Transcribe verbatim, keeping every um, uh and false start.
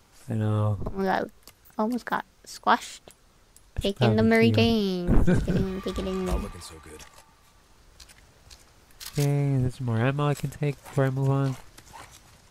I know. We got, almost got squashed. Taking the Mary Jane. Getting, getting. Not looking so good. Okay, there's more ammo I can take before I move on.